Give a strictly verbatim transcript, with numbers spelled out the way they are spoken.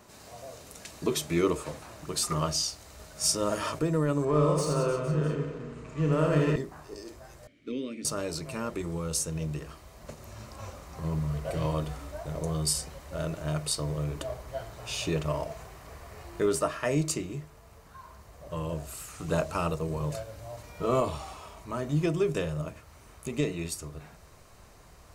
Looks beautiful. Looks nice. So, I've been around the world, so, you know, it, it, all I can say is it can't be worse than India. Oh my God, that was an absolute shithole. It was the Haiti of that part of the world. Oh, mate, you could live there though. You get used to it.